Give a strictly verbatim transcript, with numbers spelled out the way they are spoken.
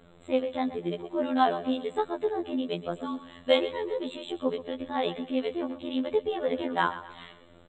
සේවකයන් ඉදිරිපු කොරෝනා රෝගීන් ලෙස හඳුනා ගැනීමෙන් පසු වැලිකන්ද විශේෂ කොවිඩ් ප්‍රතිකාර ඒකකයේ වෙත යොමු කිරීමට පියවර ගෙනුණා.